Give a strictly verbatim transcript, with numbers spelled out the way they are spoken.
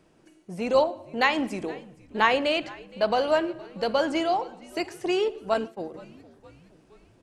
zero nine zero nine eight one one zero zero six three one four.